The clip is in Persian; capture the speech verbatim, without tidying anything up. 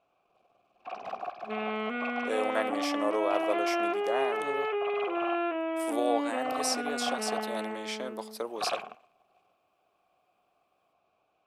اون انیمیشن ها رو اولش میدیدم واقعا یه سری از شخصیت انیمیشن به خاطر وایس